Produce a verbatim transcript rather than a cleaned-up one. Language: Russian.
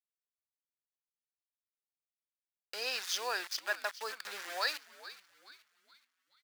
Эй, Джой, у тебя такой клевой.